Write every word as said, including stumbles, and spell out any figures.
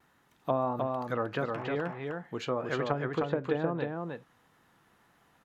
um, um, at our adjustment here, here, which uh, every time you push that down, down it